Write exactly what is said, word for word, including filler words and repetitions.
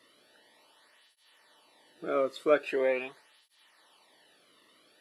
Well, it's fluctuating.